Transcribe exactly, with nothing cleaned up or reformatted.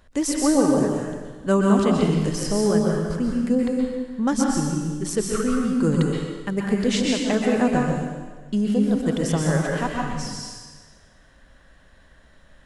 This will, though not indeed the sole and complete good, must be the supreme good and the condition of every other, even of the desire of happiness.